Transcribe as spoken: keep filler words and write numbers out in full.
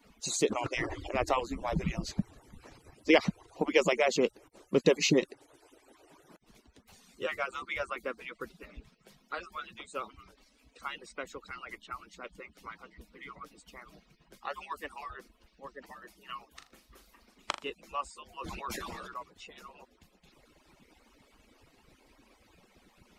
just sitting on there, and that's always my videos. So yeah, hope you guys like that shit. Lift heavy shit. Yeah, guys, I hope you guys like that video for today. I just wanted to do something kind of special, kind of like a challenge type thing for my hundredth video on this channel. I've been working hard, working hard, you know, getting muscle, I've been working hard on the channel.